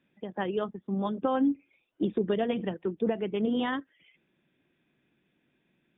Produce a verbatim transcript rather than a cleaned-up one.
gracias a Dios es un montón, y superó la infraestructura que tenía.